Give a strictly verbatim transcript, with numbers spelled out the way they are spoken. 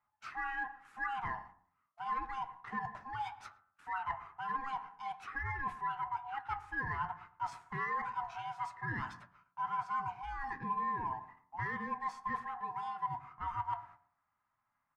Team Freedom, you will complete freedom. You will attain freedom that you can find is found in Jesus Christ. It is in Him alone. Many of us different believe in